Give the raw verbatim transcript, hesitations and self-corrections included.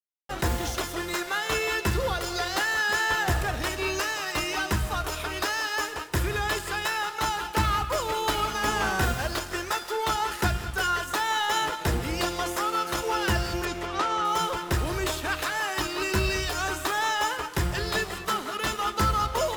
تشوفني ميت ولا ايه؟ كارهين ليا الفرح ليه؟ في العيشة ياما تعبونا، قلبي مات واخدت عذاب، ياما صرخ وقلبي اتقاه، ومش هحل اللي أذاه، اللي في ظهرنا ضربونا.